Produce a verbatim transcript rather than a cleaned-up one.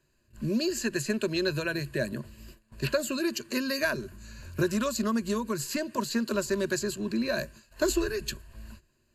mil setecientos millones de dólares este año, que está en su derecho, es legal. Retiró, si no me equivoco, el cien por ciento de las M P C, sus utilidades. Está en su derecho.